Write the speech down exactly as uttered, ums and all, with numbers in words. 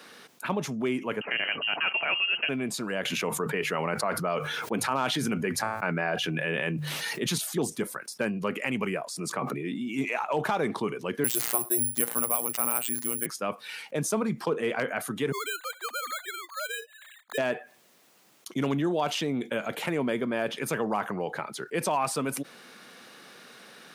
how much weight, like a, an instant reaction show for a Patreon, when I talked about when Tanahashi's in a big time match and, and, and it just feels different than like anybody else in this company, Okada included. Like there's just something different about when Tanahashi's doing big stuff. And somebody put a, I, I forget who, that, you know, when you're watching a, a Kenny Omega match, it's like a rock and roll concert. It's awesome. It's